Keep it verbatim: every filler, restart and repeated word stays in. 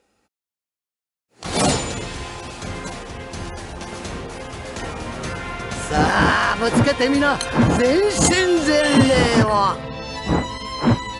さあぶつけてみな全身全霊を。